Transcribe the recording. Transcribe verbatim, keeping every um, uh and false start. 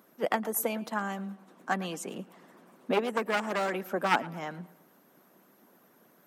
at the same time, uneasy. Maybe the girl had already forgotten him.